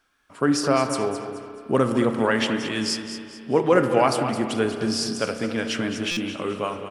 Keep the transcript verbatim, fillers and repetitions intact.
pre-starts or whatever the operation is, what, what advice would you give to those businesses that are thinking of transitioning over